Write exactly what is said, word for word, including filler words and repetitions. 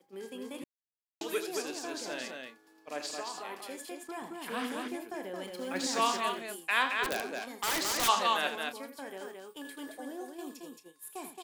Moving video. What is this saying? But I saw artistic brush. Make your photo into a I saw him after that. I saw him after that. Your photo into an oil painting sketch.